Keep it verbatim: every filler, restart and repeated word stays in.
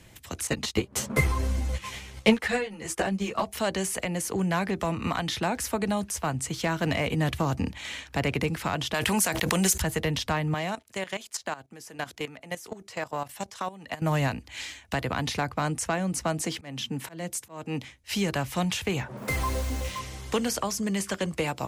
Prozent steht. In Köln ist an die Opfer des N S U-Nagelbombenanschlags vor genau zwanzig Jahren erinnert worden. Bei der Gedenkveranstaltung sagte Bundespräsident Steinmeier, der Rechtsstaat müsse nach dem N S U-Terror Vertrauen erneuern. Bei dem Anschlag waren zweiundzwanzig Menschen verletzt worden, vier davon schwer. Bundesaußenministerin Baerbock